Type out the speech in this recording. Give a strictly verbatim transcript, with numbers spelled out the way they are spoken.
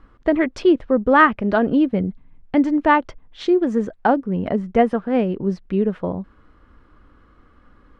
Then her teeth were black and uneven, and in fact she was as ugly as Désirée was beautiful.